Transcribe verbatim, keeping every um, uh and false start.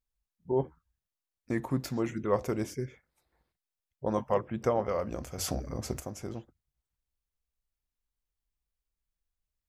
Bon, écoute, moi je vais devoir te laisser. On en parle plus tard, on verra bien de toute façon dans cette fin de saison.